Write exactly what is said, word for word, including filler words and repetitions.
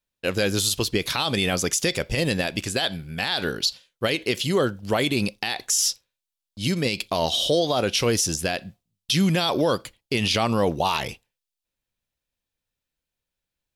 if this was supposed to be a comedy, and I was like, stick a pin in that because that matters, right? If you are writing X, you make a whole lot of choices that do not work in genre Y.